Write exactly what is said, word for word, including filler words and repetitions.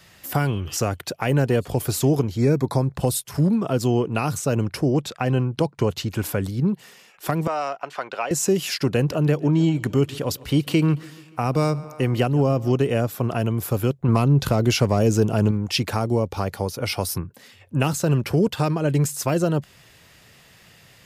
Fang, sagt einer der Professoren hier, bekommt posthum, also nach seinem Tod, einen Doktortitel verliehen. Fang war Anfang dreißig, Student an der Uni, gebürtig aus Peking, aber im Januar wurde er von einem verwirrten Mann tragischerweise in einem Chicagoer Parkhaus erschossen. Nach seinem Tod haben allerdings zwei seiner